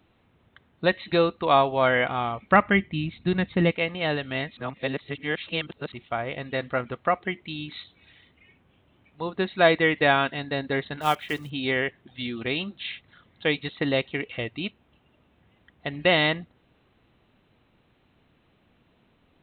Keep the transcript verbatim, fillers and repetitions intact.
Let's go to our uh, properties. Do not select any elements. Don't select your scheme to specify. And then from the properties, move the slider down, and then there's an option here, view range. So you just select your edit. And then